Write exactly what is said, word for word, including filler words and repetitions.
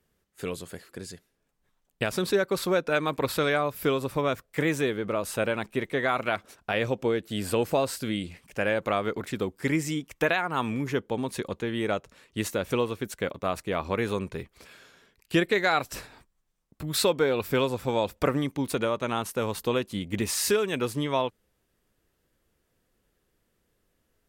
filozofech v krizi. Já jsem si jako své téma pro seriál Filozofové v krizi vybral Sørena Kierkegaarda a jeho pojetí zoufalství, které je právě určitou krizí, která nám může pomoci otevírat jisté filozofické otázky a horizonty. Kierkegaard působil, filozofoval v první půlce devatenáctého století, kdy silně dozníval